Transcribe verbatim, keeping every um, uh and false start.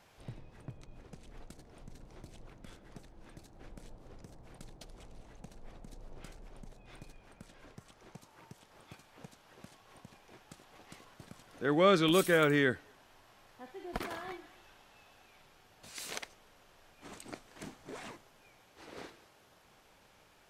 There was a lookout here. That's a good sign.